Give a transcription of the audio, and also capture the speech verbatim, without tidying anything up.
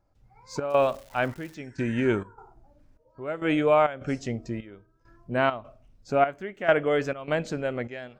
So I'm preaching to you. Whoever you are, I'm preaching to you. Now, so I have three categories, and I'll mention them again.